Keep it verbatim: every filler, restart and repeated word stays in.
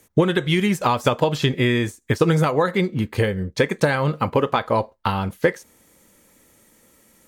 One of the beauties of self-publishing is if something's not working, you can take it down and put it back up and fix it.